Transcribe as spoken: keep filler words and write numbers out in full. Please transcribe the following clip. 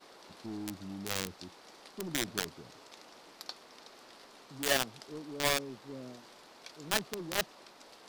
clues and analysis. It's going to be a great day. Yeah, it was. Uh, and I say yes,